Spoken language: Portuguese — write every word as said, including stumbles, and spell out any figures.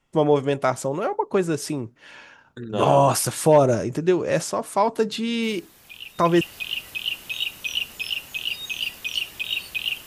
uma movimentação. Não é uma coisa assim, Não. nossa, fora, entendeu? É só falta de talvez